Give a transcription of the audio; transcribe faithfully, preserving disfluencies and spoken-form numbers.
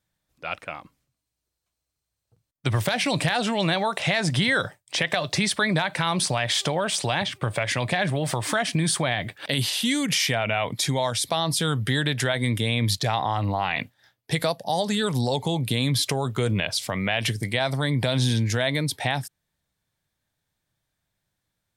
dot com. The Professional Casual Network has gear. Check out teespring.com slash store slash professional casual for fresh new swag. A huge shout out to our sponsor, bearded dragon games dot online. Pick up all your local game store goodness from Magic the Gathering, Dungeons and Dragons, Path.